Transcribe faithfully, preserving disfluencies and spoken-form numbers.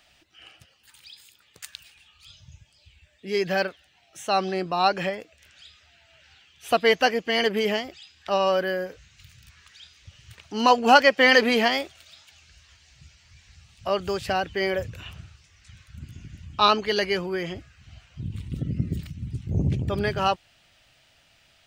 ये इधर सामने बाग है, सपेता के पेड़ भी हैं और महुआ के पेड़ भी हैं और दो चार पेड़ आम के लगे हुए हैं। तुमने कहा